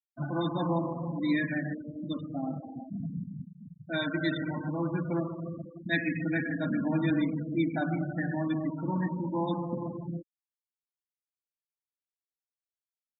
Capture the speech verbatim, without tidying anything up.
a proto ho vrijeme dostatka. E, vidjet ćemo kroz jutro, neki su rekli da bi voljeli i kad iste moliti krunicu Gospu,